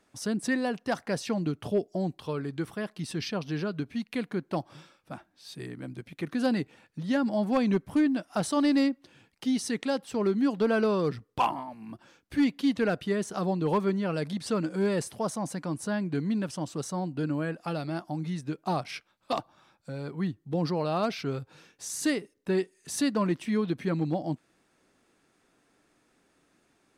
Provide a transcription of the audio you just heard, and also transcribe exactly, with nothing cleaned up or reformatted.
C'est l'altercation de trop entre les deux frères qui se cherchent déjà depuis quelque temps. Enfin, c'est même depuis quelques années. Liam envoie une prune à son aîné, qui s'éclate sur le mur de la loge. Bam! Puis quitte la pièce avant de revenir la Gibson E S trois cent cinquante-cinq de mille neuf cent soixante de Noël à la main en guise de hache. Ah! Euh, oui, bonjour la hache. C'est, c'est dans les tuyaux depuis un moment.